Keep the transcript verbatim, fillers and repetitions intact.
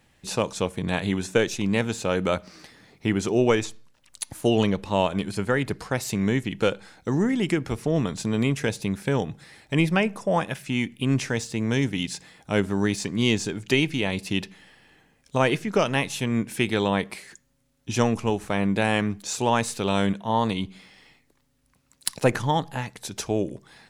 Socks off in that he was virtually never sober. He was always falling apart, and it was a very depressing movie, but a really good performance and an interesting film. And he's made quite a few interesting movies over recent years that have deviated. Like, if you've got an action figure like Jean-Claude Van Damme, Sly Stallone, Arnie, they can't act at all.